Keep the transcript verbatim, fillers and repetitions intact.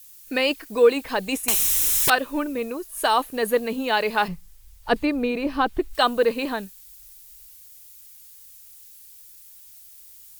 ਮੈਂ ਇੱਕ ਗੋਲੀ ਖਾਧੀ ਸੀ ਪਰ ਹੁਣ ਮੈਨੂੰ ਸਾਫ਼ ਨਜ਼ਰ ਨਹੀਂ ਆ ਰਿਹਾ ਹੈ ਅਤੇ ਮੇਰੇ ਹੱਥ ਕੰਬ ਰਹੇ ਹਨ।